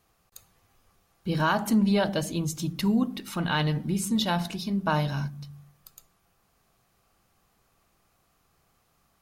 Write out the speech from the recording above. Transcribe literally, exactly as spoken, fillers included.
Beraten wir das Institut von einem wissenschaftlichen Beirat.